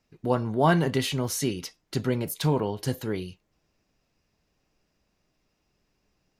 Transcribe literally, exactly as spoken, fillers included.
won one additional seat to bring its total to three.